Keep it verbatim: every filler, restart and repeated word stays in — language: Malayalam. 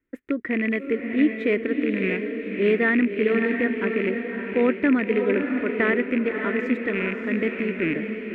വസ്തുഖനനത്തിൽ ഈ ക്ഷേത്രത്തിൽ നിന്ന് ഏതാനും കിലോമീറ്റർ അകലെ കോട്ടമതിലുകളും കൊട്ടാരത്തിന്റെ അവശിഷ്ടങ്ങളും കണ്ടെത്തിയിട്ടുണ്ട്.